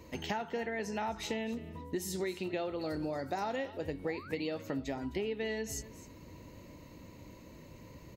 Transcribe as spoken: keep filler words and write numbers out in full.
A calculator as an option. This is where you can go to learn more about it with a great video from John Davis.